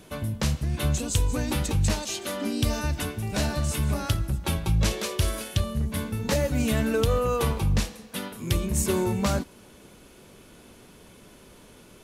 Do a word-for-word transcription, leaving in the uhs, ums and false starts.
Just wait to touch me at that spot. Baby and love means so much.